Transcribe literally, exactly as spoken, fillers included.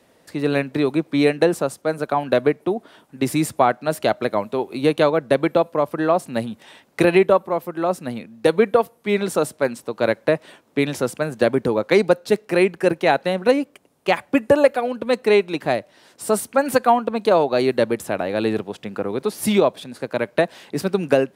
इसकी general entry होगी P and L suspense account debit to disease partners capital account. तो ये क्या होगा, डेबिट ऑफ प्रॉफिट लॉस नहीं, क्रेडिट ऑफ प्रॉफिट लॉस नहीं, debit of P and L suspense तो करेक्ट है, P and L suspense debit होगा। कई बच्चे क्रेडिट करके आते हैं, बेटा ये कैपिटल अकाउंट में क्रेडिट लिखा है, सस्पेंस अकाउंट में क्या होगा, ये डेबिट साइड आएगा, लेजर पोस्टिंग करोगे। तो सी ऑप्शन इसका करेक्ट है, इसमें तुम गलती